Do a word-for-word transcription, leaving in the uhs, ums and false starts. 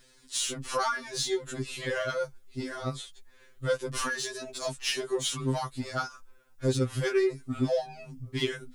"Surprised you could hear," he asked, "that the president of Czechoslovakia has a very long beard."